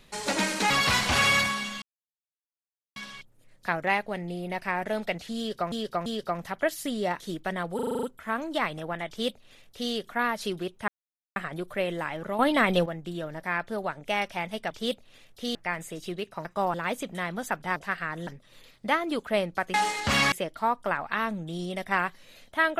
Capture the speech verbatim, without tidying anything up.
ข่าวแรกวันนี้นะคะเริ่มกันที่กองที่กองที่กองทัพรัสเซียขีปนาวุธครั้งใหญ่ในวันอาทิตย์ที่ฆ่าชีวิตทหารยูเครนหลายร้อยนายในวันเดียวนะคะเพื่อหวังแก้แค้นให้กับทิศที่การเสียชีวิตของกองหลายสิบนายเมื่อสัปดาห์ทหารด้านยูเครนปฏิเสธข้อกล่าวอ้างนี้นะคะทาง